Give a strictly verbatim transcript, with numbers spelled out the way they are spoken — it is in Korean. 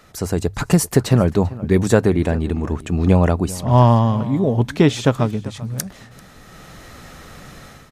앞서서 이제 팟캐스트 채널도 뇌부자들이란 이름으로 좀 운영을 하고 있습니다. 아, 이거 어떻게 시작하게 되신 거예요?